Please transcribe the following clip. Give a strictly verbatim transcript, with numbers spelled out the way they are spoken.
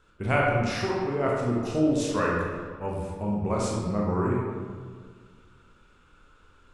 It happened shortly after the coal strike of unblessed memory.